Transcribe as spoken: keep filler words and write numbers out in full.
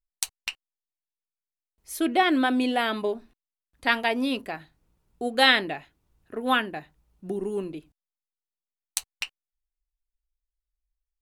Sudan ma Milambo, Tanganyika, Uganda, Rwanda, Burundi.